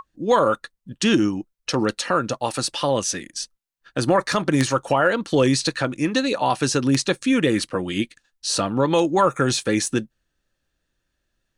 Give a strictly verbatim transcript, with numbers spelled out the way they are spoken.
work due to return-to-office policies. As more companies require employees to come into the office at least a few days per week, some remote workers face the